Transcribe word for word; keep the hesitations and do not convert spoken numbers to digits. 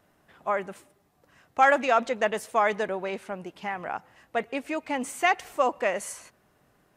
or the part of the object that is farther away from the camera. But if you can set focus